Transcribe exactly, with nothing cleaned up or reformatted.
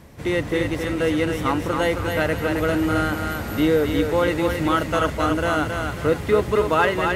ತೆಗೆಸಿಂದ ಏನು ಸಾಂಪ್ರದಾಯಿಕ ಕಾರ್ಯಕ್ರಮಗಳನ್ನು ದೀಪಾವಳಿ ದಿವಸ ಮಾಡ್ತಾರಪ್ಪ ಅಂದ್ರೆ ಪ್ರತಿಯೊಬ್ಬರು ಬಾಳಿನಲ್ಲಿ